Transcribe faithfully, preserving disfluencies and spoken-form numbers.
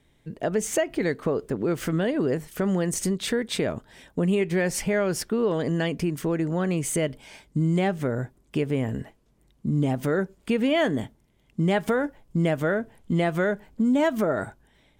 of a secular quote that we're familiar with from Winston Churchill. When he addressed Harrow School in nineteen forty-one, he said, "Never give in. Never give in. Never, never, never, never."